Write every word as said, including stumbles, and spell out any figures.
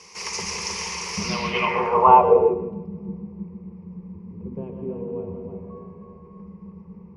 And then we're going to overlap it.